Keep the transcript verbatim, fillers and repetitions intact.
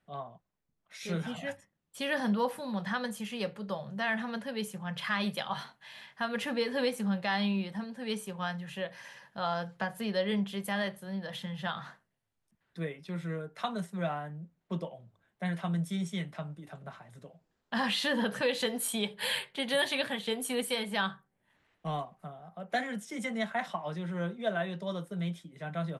嗯，对，是的，其实其实很多父母他们其实也不懂，但是他们特别喜欢插一脚，他们特别特别喜欢干预，他们特别喜欢就是，呃，把自己的认知加在子女的身上。对，就是他们虽然不懂，但是他们坚信他们比他们的孩子懂。啊，是的，特别神奇，这真的是一个很神奇的现象。啊啊啊！但是这些年还好，就是越来越多的自媒体，像张雪